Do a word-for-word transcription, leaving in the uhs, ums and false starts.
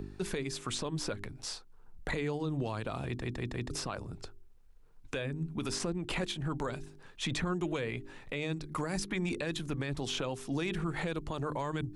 the face for some seconds, pale and wide-eyed, silent. Then, with a sudden catch in her breath, she turned away and, grasping the edge of the mantel shelf, laid her head upon her arm and